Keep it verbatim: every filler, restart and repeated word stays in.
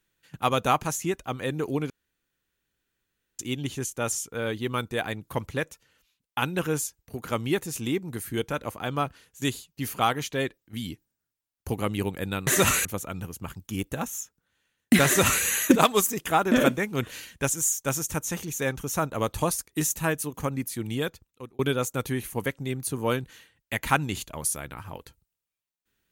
Aber da passiert am Ende ohne Ähnliches, dass äh, jemand, der ein komplett anderes programmiertes Leben geführt hat, auf einmal sich die Frage stellt, wie? Programmierung ändern und was anderes machen. Geht das? das da musste ich gerade dran denken und das ist, das ist tatsächlich sehr interessant, aber Tosk ist halt so konditioniert und ohne das natürlich vorwegnehmen zu wollen, er kann nicht aus seiner Haut.